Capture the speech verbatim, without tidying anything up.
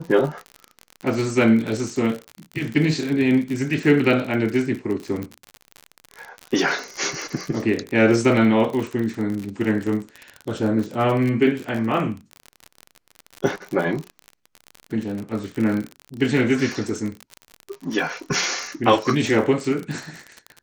ja. Also es ist ein, es ist so, bin ich in den, sind die Filme dann eine Disney-Produktion? Ja. Okay, ja, das ist dann ein ursprünglich von den Brüdern Grimm wahrscheinlich. Ähm, bin ich ein Mann? Nein. Bin ich ein, also ich bin ein, bin ich eine Disney-Prinzessin? Ja. Bin ich, bin ich Rapunzel?